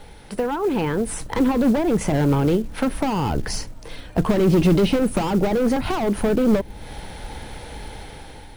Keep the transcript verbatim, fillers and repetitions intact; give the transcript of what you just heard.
their own hands and held a wedding ceremony for frogs. According to tradition, frog weddings are held for the local